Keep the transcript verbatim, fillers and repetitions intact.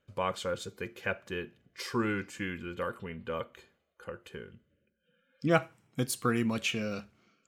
box arts that they kept it true to the Darkwing Duck cartoon. Yeah, it's pretty much a